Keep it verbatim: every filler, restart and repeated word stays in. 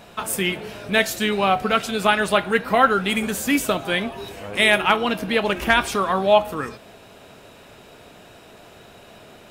seat next to uh, production designers like Rick Carter needing to see something, and I wanted to be able to capture our walkthrough.